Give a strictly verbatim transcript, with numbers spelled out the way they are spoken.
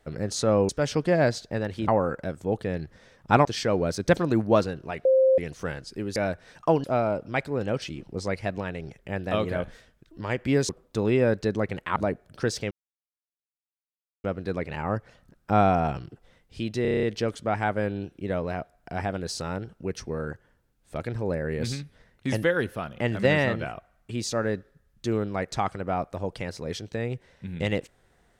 And so, special guest, and then he hour at Vulcan. I don't know what the show was. It definitely wasn't like and Friends. It was, uh, oh, uh, Michael Inoue was like headlining, and then, okay. you know, might be a D'Elia did like an hour, like Chris came up and did like an hour. Um, he did jokes about having, you know, uh, having a son, which were fucking hilarious. Mm-hmm. He's and, very funny. And I mean, then no doubt. He started doing like talking about the whole cancellation thing, mm-hmm. and it